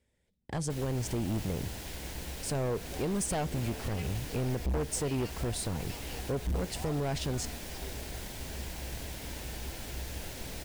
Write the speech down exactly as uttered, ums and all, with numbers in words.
as of Wednesday evening. So, in the south of Ukraine, in the port city of Kherson, reports from Russians